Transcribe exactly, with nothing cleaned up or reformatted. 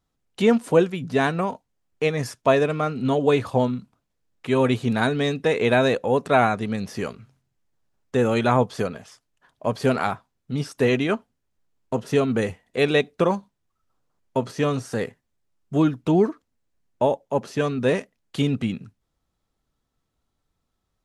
¿Quién fue el villano en Spider-Man No Way Home que originalmente era de otra dimensión? Te doy las opciones. Opción A, Misterio. Opción B, Electro. Opción C, Vulture. O opción D, Kingpin.